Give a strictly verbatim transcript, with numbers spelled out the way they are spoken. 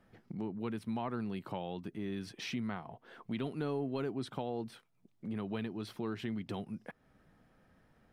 what is modernly called, is Shimao. We don't know what it was called, you know, when it was flourishing. We don't